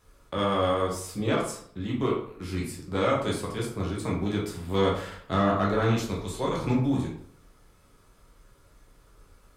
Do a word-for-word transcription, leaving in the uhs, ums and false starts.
смерть, либо жить, да, то есть, соответственно, жить он будет в ограниченных условиях, но будет.